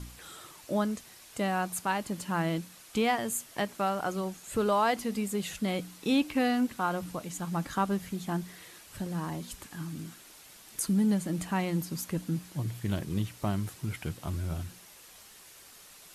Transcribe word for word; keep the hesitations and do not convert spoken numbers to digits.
Und der zweite Teil, der ist etwas, also für Leute, die sich schnell ekeln, gerade vor, ich sag mal, Krabbelfiechern, vielleicht ähm, zumindest in Teilen zu skippen. Und vielleicht nicht beim Frühstück anhören.